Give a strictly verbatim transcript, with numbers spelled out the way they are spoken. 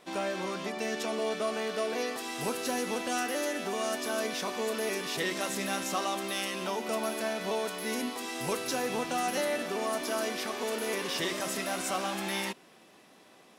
গায়ে ভোট দিতে চলো দলে দলে, ভোট চাই ভোটারের দোয়া চাই সকলের, শেখ হাসিনার সালাম নিন নৌকা মার্কায় ভোট দিন। ভোট চাই ভোটারের দোয়া চাই সকলের, শেখ হাসিনার সালাম নিন।